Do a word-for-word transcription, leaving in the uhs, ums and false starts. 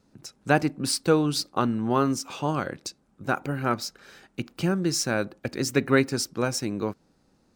that it bestows on one's heart, that perhaps it can be said it is the greatest blessing of